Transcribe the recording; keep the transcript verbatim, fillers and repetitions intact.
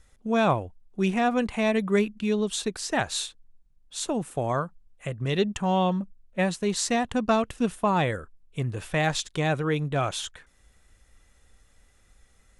Well, we haven't had a great deal of success so far, admitted Tom, as they sat about the fire in the fast-gathering dusk.